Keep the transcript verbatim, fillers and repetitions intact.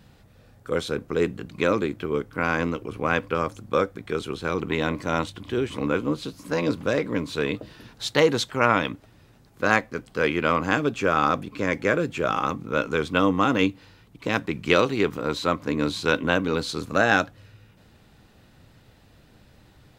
Of course, I pleaded guilty to a crime that was wiped off the book because it was held to be unconstitutional. There's no such thing as vagrancy. Status crime. The fact that uh, you don't have a job, you can't get a job, uh, there's no money, you can't be guilty of uh, something as uh, nebulous as that.